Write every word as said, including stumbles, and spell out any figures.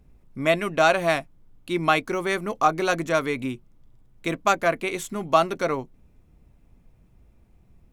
ਮੈਨੂੰ ਡਰ ਹੈ ਕਿ ਮਾਈਕ੍ਰੋਵੇਵ ਨੂੰ ਅੱਗ ਲੱਗ ਜਾਵੇਗੀ। ਕਿਰਪਾ ਕਰਕੇ ਇਸ ਨੂੰ ਬੰਦ ਕਰੋ।